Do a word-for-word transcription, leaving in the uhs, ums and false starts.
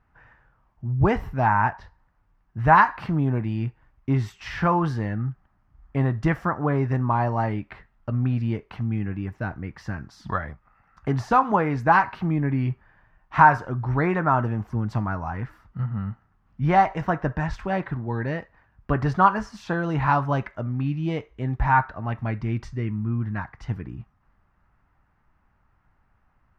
With that, that community is chosen in a different way than my like immediate community, if that makes sense. Right. In some ways, that community has a great amount of influence on my life. Mm-hmm. Yet, it's like the best way I could word it, but does not necessarily have like immediate impact on like my day-to-day mood and activity.